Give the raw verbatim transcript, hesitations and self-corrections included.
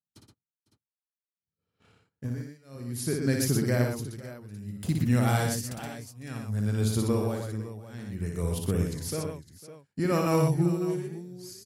And then, you know, you sit next to the guy with the guy and you keeping your eyes on him, and then there's the little white thing behind you that goes crazy. So you don't know who it is.